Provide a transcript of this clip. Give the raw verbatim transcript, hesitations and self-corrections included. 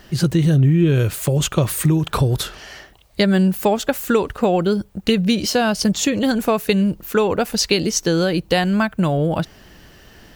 Så det her nye forskerflåtkort. Jamen, forskerflåtkortet, det viser sandsynligheden for at finde flåter forskellige steder i Danmark, Norge og